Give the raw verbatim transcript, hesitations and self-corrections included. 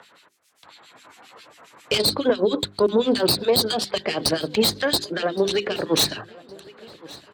És conegut com un dels més destacats artistes de la música russa.